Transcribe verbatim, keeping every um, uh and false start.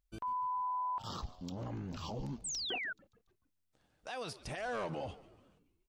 That was terrible.